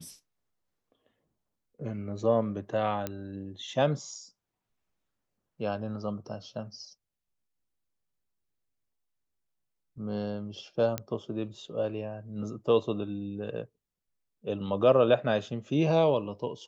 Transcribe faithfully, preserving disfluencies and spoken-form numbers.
النظام بتاع الشمس. يعني النظام بتاع الشمس م- مش فاهم تقصد ايه بالسؤال. يعني تقصد ال- المجرة اللي احنا عايشين فيها ولا تقصد